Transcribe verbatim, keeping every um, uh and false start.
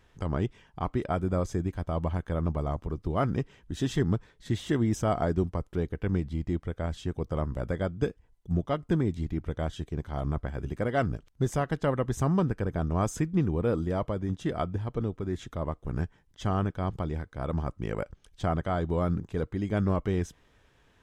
තමයි අපි අද දවසේදී කතා බහ කරන්න බලාපොරොත්තු වන්නේ. විශේෂයෙන්ම ශිෂ්‍ය වීසා අයදුම් පත්‍රයකට මේ ජී ටී ප්‍රකාශය කොතරම් වැදගත්ද, මොකක්ද මේ ජී ටී ප්‍රකාශය කියන කාරණා පැහැදිලි කරගන්න. මේ සාකච්ඡාවට අපි සම්බන්ධ කරගන්නවා සිඩ්නි නුවර ලියාපදිංචි අධ්‍යාපන උපදේශිකාවක් වන චානකා පලිහක්කාර මහත්මියව. චානකා අයබෝවන් කියලා පිළිගන්නවා අපේ